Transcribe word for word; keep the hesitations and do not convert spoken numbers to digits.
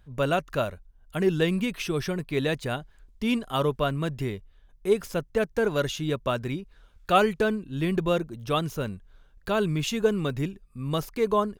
बलात्कार आणि लैंगिक शोषण केल्याच्या तीन आरोपांमध्ये एक सत्त्यात्तर वर्षीय पाद्री कार्लटन लिंडबर्ग जॉन्सन काल मिशिगनमधील मस्केगॉन